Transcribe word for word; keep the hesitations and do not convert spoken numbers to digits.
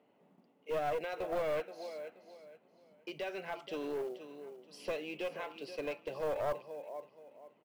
Yeah, in other words, it doesn't have to, so you don't have to select the whole op